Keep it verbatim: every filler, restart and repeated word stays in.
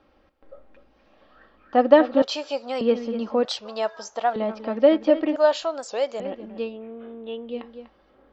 Тогда включи фигню, если не хочешь меня поздравлять, когда я тебя приглашу на свой день деньги.